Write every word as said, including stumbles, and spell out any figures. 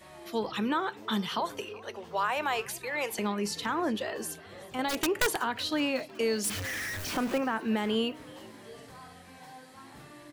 well, I'm not unhealthy. Like, why am I experiencing all these challenges? And I think this actually is something that many